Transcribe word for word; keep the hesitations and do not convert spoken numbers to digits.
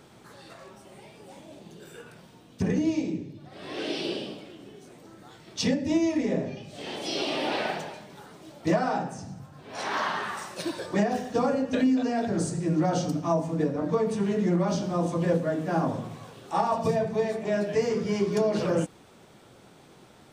Три. Четыре. Пять. We have thirty-three letters in Russian alphabet. I'm going to read your Russian alphabet right now. A, B, V, G, D, E, J,